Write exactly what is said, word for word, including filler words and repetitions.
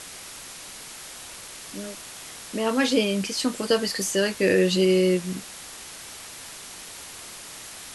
Ouais. Mais alors moi j'ai une question pour toi parce que c'est vrai que j'ai